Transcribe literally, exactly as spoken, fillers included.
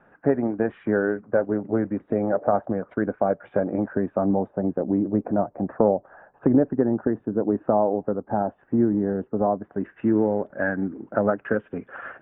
anticipating this year that we would be seeing approximately a three to five percent increase on most things that we, we cannot control. Significant increases that we saw over the past few years was obviously fuel and electricity.